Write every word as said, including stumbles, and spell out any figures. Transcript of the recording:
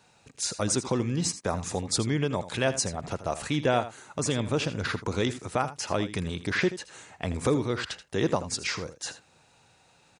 Also Kolumnist Bernd von Zermühlen erklärt senger Tata Frieda aus engem wöchentliche Brief wat hei genee geschitt, eng Worecht, der ihr danse schwet.